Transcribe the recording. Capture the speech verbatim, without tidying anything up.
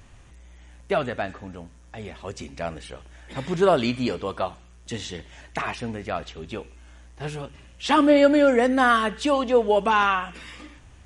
吊在半空中，哎呀，好紧张的时候，他不知道离地有多高，真是大声的叫求救。他说：“上面有没有人呐、啊？救救我吧！”